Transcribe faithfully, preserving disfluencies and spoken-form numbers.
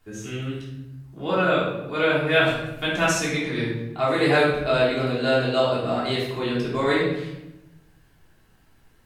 Mm. What a what a yeah, fantastic interview. I really hope uh, you're going to learn a lot about E F Koyo Toguri.